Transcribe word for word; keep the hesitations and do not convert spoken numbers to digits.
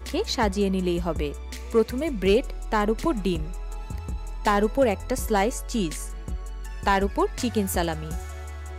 সাজিয়ে নিলেই হবে। প্রথমে ব্রেড, তার উপর ডিম, তার উপর একটা স্লাইস চিজ, তার উপর চিকেন সালামি।